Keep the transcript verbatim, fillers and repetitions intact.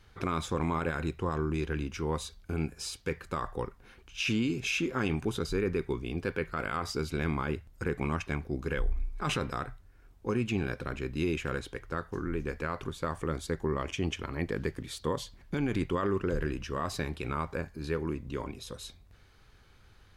transformarea ritualului religios în spectacol, ci și a impus o serie de cuvinte pe care astăzi le mai recunoaștem cu greu. Așadar, originile tragediei și ale spectacolului de teatru se află în secolul al cincilea înainte de Hristos, în ritualurile religioase închinate zeului Dionisos.